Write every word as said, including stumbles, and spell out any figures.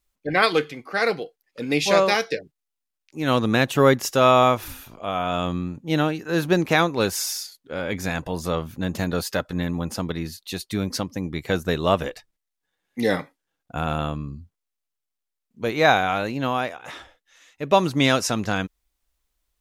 And that looked incredible. And they shut well, that down. You know, the Metroid stuff, um, you know, there's been countless uh, examples of Nintendo stepping in when somebody's just doing something because they love it. Yeah. Um, but yeah, you know, I, it bums me out sometimes.